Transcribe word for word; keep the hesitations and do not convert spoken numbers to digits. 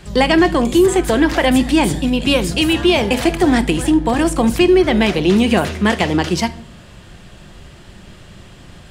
La gama con quince tonos para mi piel. Y mi piel. Y mi piel. Efecto mate y sin poros con Fit Me de Maybelline New York. Marca de maquillaje.